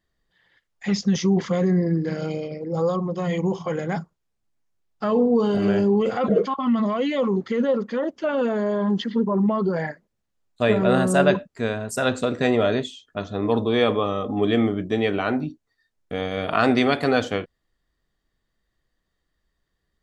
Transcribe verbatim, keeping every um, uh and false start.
بحيث نشوف هل ال- الألارم ده هيروح ولا لأ. أو آه، تمام. وقبل طبعا ما نغير وكده الكارتة، آه، نشوف البرمجة يعني. طيب انا ف- هسالك هسالك سؤال تاني معلش، عشان برضو ايه ابقى ملم بالدنيا اللي عندي. آه، عندي مكنه